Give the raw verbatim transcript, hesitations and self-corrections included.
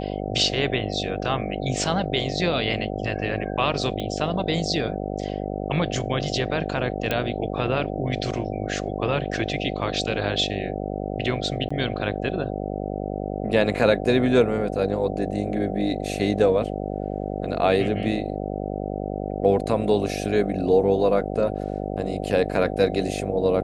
bir şeye benziyor, tamam mı? İnsana benziyor yani, yine de yani Barzo bir insan ama benziyor. Ama Cumali Ceber karakteri abi o kadar uydurulmuş, o kadar kötü ki kaşları, her şeyi. Biliyor musun bilmiyorum karakteri de. Yani karakteri biliyorum, evet, hani o dediğin gibi bir şeyi de var. Hani ayrı Hı-hı. bir ortamda oluşturuyor, bir lore olarak da hani hikaye, karakter gelişimi olarak